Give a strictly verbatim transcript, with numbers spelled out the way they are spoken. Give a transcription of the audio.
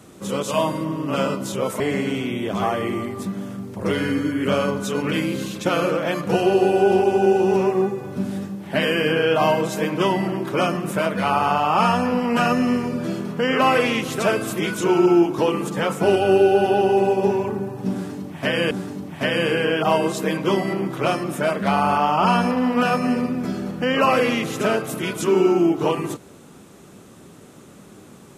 Zur Sonne, zur Freiheit, Brüder zum Lichte empor, hell aus dem Dunklen vergangen, leuchtet die Zukunft hervor. Hell, hell aus dem Dunklen vergangen, leuchtet die Zukunft